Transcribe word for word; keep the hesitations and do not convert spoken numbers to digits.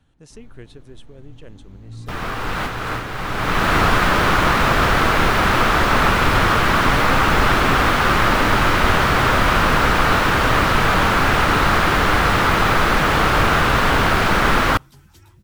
The secret of this worthy gentleman is